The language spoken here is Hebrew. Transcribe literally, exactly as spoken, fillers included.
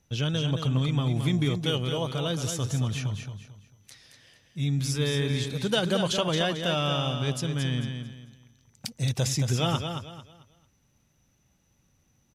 הז'אנרים הקולנועיים האהובים ביותר, ולא רק עליי, זה סרטים על שואה. אם זה, אתה יודע, גם עכשיו היה את ה... בעצם את הסדרה